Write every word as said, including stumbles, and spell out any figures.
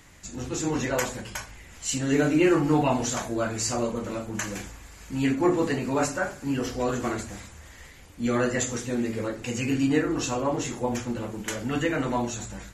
Nosotros hemos llegado hasta aquí. Si no llega el dinero, no vamos a jugar el sábado contra la Cultural. Ni el cuerpo técnico va a estar, ni los jugadores van a estar. Y ahora ya es cuestión de que, que llegue el dinero, nos salvamos y jugamos contra la Cultural. No llega, no vamos a estar.